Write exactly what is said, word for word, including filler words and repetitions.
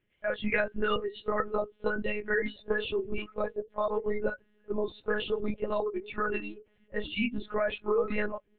As you guys know, it started on Sunday, very special week, like it's probably the, the most special week in all of eternity, as Jesus Christ rode in